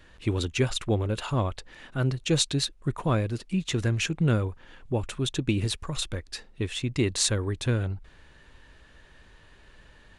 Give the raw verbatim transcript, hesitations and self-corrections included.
She was a just woman at heart, and justice required that each of them should know what was to be his prospect if she did so return.